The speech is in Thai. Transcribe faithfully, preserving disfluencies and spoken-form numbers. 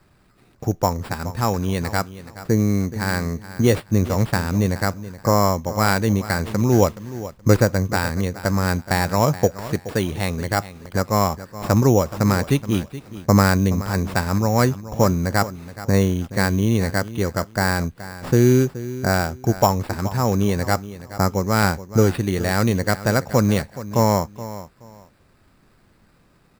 คูปองสามเท่านี้นะครับซึ่งทาง Yes หนึ่ง สอง สามเนี่ยนะครับก็บอกว่าได้มีการสำรวจบริษัทต่างๆเนี่ยประมาณแปดร้อยหกสิบสี่แห่งนะครับแล้วก็สำรวจสมาชิกอีกประมาณ หนึ่งพันสามร้อย คนนะครับในการนี้นี่นะครับเกี่ยวกับการซื้อคูปองสามเท่านี้นะครับปรากฏว่าโดยเฉลี่ยแล้วนี่นะครับแต่ละคนเนี่ยก็